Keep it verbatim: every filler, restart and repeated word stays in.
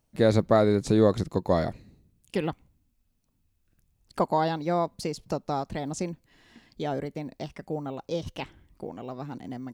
Ja sä päätit, että sä juokset koko ajan? Kyllä. Koko ajan, joo. Siis tota, treenasin ja yritin ehkä kuunnella, ehkä kuunnella vähän enemmän